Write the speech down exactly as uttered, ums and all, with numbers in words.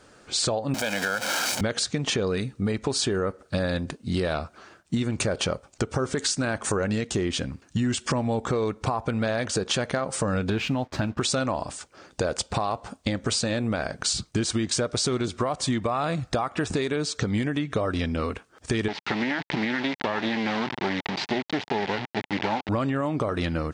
salt and vinegar, Mexican chili, maple syrup, and yeah, even ketchup. The perfect snack for any occasion. Use promo code POPINMAGS at checkout for an additional ten percent off. That's POP ampersand MAGS. This week's episode is brought to you by Doctor Theta's Community Guardian Node. Theta's premier community guardian node where you can stake your Theta if you don't run your own Guardian Node.